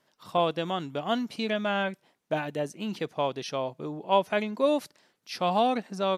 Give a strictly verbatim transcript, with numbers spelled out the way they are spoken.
خادمان به آن پیرمرد بعد از اینکه پادشاه به او آفرین گفت چهار هزار